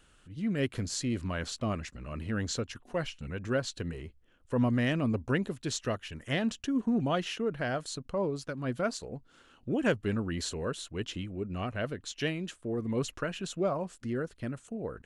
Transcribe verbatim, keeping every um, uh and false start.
You may conceive my astonishment on hearing such a question addressed to me from a man on the brink of destruction, and to whom I should have supposed that my vessel would have been a resource which he would not have exchanged for the most precious wealth the earth can afford.